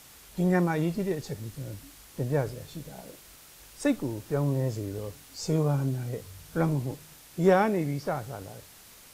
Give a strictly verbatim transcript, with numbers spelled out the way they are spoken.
ဒီညမှာအရေးကြီးတဲ့အချက်ကကျွန်တော်တင်ပြစရာရှိတာလေစိတ်ကိုပြောင်းလဲစေတော့စေဝါနာရဲ့ရမှုဒီဟာနေပြီးစဆလာတယ်